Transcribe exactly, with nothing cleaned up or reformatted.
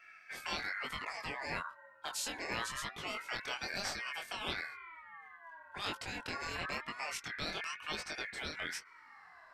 stated with an older art that symbolizes a call for a demolition of authority. We have caved in here about the most debated and questioned traitors.